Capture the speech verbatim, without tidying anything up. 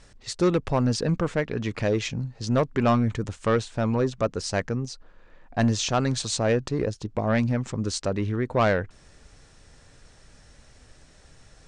He stood upon his imperfect education, his not belonging to the first families but the seconds, and his shunning society as debarring him from the study he required.